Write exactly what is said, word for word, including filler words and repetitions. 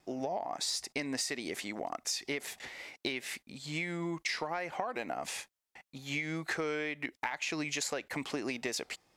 lost in the city if you want. If if you try hard enough, you could actually just like completely disappear.